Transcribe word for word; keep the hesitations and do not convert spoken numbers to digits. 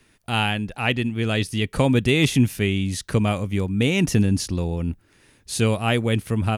And I didn't realise the accommodation fees come out of your maintenance loan. So I went from having